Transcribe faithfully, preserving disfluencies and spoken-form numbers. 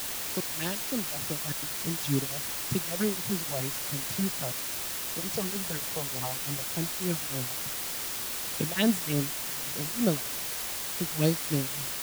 So Manasseh and Bethlehem in Judah, together with his wife and two sons, went to live there for a while in the country of Moab. The man's name was Elimelech, his wife's name